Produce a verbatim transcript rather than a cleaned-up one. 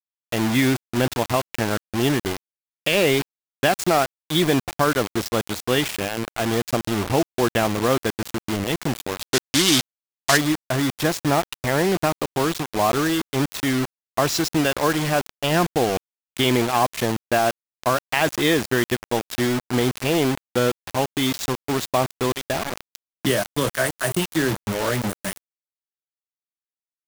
and use mental health care in our community. A, that's not even part of this legislation. I mean, it's something you hope for down the road that this would be an income source. But B, are you are you just not caring about the horrors of lottery into our system that already has ample gaming options that are, as is, very difficult to maintain the healthy social responsibility balance? Yeah, look, I, I think you're ignoring the